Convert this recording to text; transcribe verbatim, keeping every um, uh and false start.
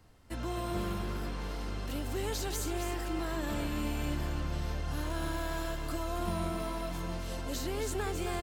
Бог превыше всех моих оков, и жизнь навек.